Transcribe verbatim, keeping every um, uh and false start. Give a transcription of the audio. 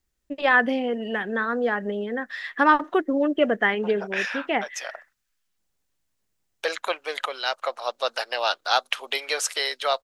याद है, न, नाम याद नहीं है ना। हम आपको ढूंढ के बताएंगे वो, ठीक है। अच्छा, बिल्कुल बिल्कुल, आपका बहुत बहुत धन्यवाद। आप ढूंढेंगे उसके जो आप